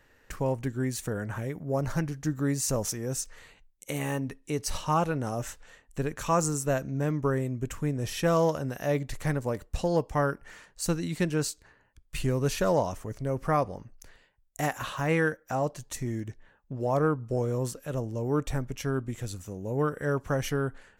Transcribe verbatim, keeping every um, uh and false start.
twelve degrees Fahrenheit, one hundred degrees Celsius, and it's hot enough that it causes that membrane between the shell and the egg to kind of like pull apart so that you can just peel the shell off with no problem. At higher altitude, water boils at a lower temperature because of the lower air pressure,